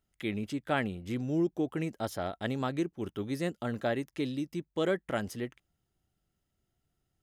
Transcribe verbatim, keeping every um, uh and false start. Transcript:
केणीची काणी जी मूळ कोंकणींत आसा आनी मागीर पुर्तुगीजेंत अणकारीत केल्ली ती परत ट्रान्सलेट